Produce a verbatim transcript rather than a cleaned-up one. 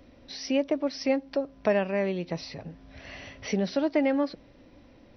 siete por ciento para rehabilitación. Si nosotros tenemos